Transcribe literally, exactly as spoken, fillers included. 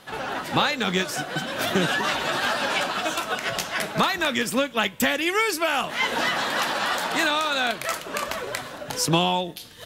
My nuggets... My nuggets look like Teddy Roosevelt. You know, the small...